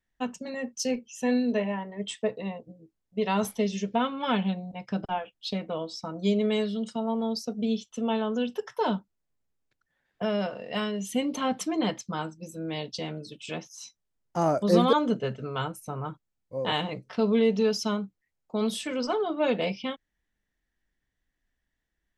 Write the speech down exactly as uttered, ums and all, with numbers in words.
Tatmin edecek senin de yani üç be- e, biraz tecrüben var hani ne kadar şey de olsan. Yeni mezun falan olsa bir ihtimal alırdık da e, yani seni tatmin etmez bizim vereceğimiz ücret. Aa, O evde zaman da dedim ben sana. of. Yani kabul ediyorsan konuşuruz ama böyleyken